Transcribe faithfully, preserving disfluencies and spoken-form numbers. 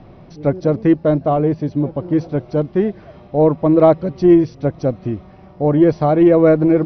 structure थी, पैंतालीस इसमें पक्की स्ट्रक्चर थी और पंद्रह कच्ची स्ट्रक्चर थी और ये सारी अवैध निर्माण